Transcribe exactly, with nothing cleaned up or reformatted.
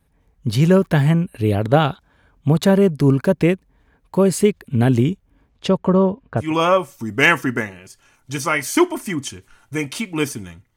ᱡᱷᱤᱞᱟᱹᱣ ᱛᱟᱦᱮᱱ ᱨᱮᱭᱟᱲ ᱫᱟᱜ ᱢᱚᱪᱟᱨᱮ ᱫᱩᱞ ᱠᱟᱛᱮᱫ ᱠᱳᱭᱥᱤᱠ ᱱᱟᱞᱤ ᱪᱚᱠᱲᱚ ᱠᱟᱛᱮᱫ. If you love free band, free bands, just like Super Future, then keep listening.